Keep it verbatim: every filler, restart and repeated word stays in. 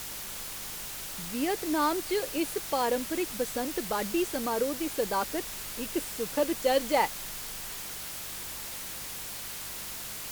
Vietnam च इस पारंपरिक बसंत बाड्ढी समारोह् दी सदाकत इक सुखद चरज ऐ।